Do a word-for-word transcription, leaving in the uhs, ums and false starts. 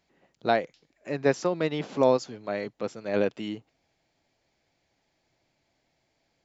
Like, and there's so many flaws with my personality.